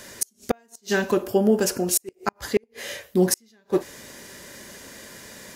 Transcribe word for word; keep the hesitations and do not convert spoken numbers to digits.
Pas si j'ai un code promo parce qu'on le sait après. Donc si j'ai un code